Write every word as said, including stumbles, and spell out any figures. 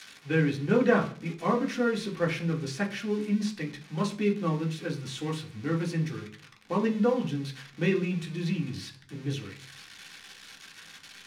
There is no doubt the arbitrary suppression of the sexual instinct must be acknowledged as the source of nervous injury, while indulgence may lead to disease and misery.